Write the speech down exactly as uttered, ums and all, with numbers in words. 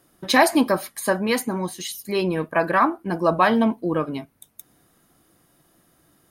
участников к совместному осуществлению программ на глобальном уровне.